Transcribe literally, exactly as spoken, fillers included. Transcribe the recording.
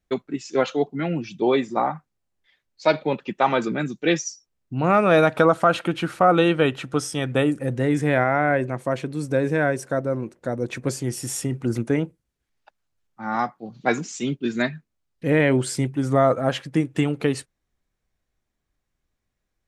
eu, preciso, eu acho que eu vou comer uns dois lá. Sabe quanto que tá mais ou menos o preço? Mano, é naquela faixa que eu te falei, velho. Tipo assim, é dez é dez reais, na faixa dos dez reais cada, cada, tipo assim, esse simples, não tem? Ah, pô, faz um simples, né? É, o simples lá, acho que tem, tem um que é